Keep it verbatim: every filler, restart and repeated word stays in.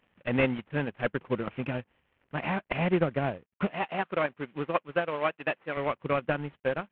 and then you turn the tape recorder, and I think, oh, mate, how, how did I go? How, how could I improve? Was, I, was that all right? Did that sound all right? Could I have done this better?